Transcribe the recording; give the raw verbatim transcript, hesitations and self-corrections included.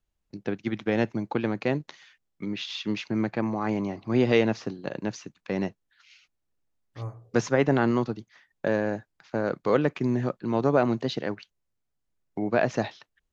انت بتجيب البيانات من كل مكان، مش مش من مكان معين يعني، وهي هي نفس ال... نفس البيانات. اه. بس بعيدا عن النقطة دي، آه فبقول لك إن هو- الموضوع بقى منتشر قوي وبقى سهل.